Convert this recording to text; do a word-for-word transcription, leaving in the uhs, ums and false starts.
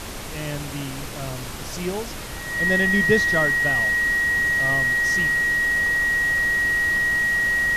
and the, um, the seals, and then a new discharge valve um, seat.